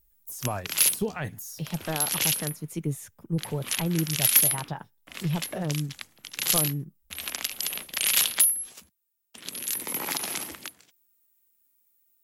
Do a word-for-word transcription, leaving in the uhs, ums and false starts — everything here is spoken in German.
zwei zu eins. Ich habe äh, auch was ganz Witziges, nur kurz. Ein Nebensatz für Hertha. Ich habe ähm, von...